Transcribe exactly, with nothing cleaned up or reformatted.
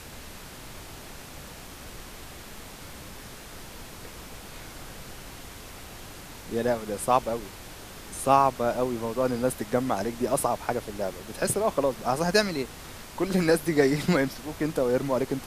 يا لا ده صعب قوي، صعب قوي موضوع ان الناس تتجمع عليك، دي اصعب حاجه في اللعبه. بتحس ان هو خلاص اصل هتعمل ايه، كل الناس دي جايين ويمسكوك انت ويرموا عليك انت